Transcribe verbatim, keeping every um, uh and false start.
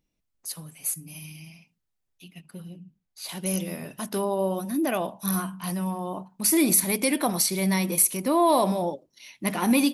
そうですね。とにかく喋る。あと、なんだろう。まあ、あの、もうすでにされてるかもしれないですけど、もう、なんかアメリ